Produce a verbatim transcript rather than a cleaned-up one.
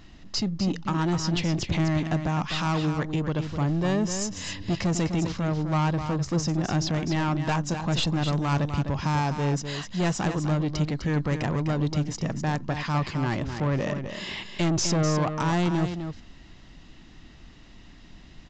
to be honest and transparent about how we were able to fund this, because I think for a lot of folks listening to us right now, that's a question that a lot of people have is, yes, I would love to take a career break, I would love to take a step back, but how can I afford it? And so I know